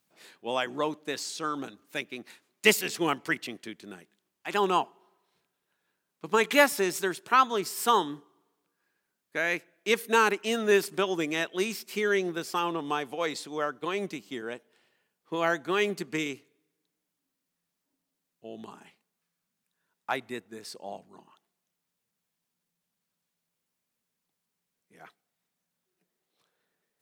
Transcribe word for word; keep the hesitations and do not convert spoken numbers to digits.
Well, I wrote this sermon thinking, this is who I'm preaching to tonight. I don't know. But my guess is there's probably some, okay, if not in this building, at least hearing the sound of my voice, who are going to hear it, who are going to be, oh my, I did this all wrong. Yeah.